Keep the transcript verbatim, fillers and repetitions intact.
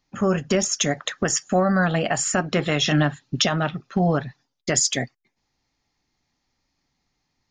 Jamalpur district was formerly a subdivision of Jamalpur district.